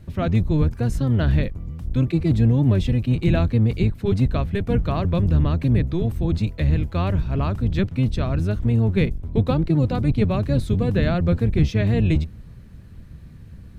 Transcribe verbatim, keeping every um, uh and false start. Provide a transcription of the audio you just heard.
अफरादी कुव्वत का सामना है। तुर्की के जुनूब मशरकी इलाके में एक फौजी काफिले पर कार बम धमाके में दो फौजी अहलकार हलाक जबकि चार जख्मी हो गए। हुकाम के मुताबिक ये वाक़या सुबह दयार बकर के शहर लिज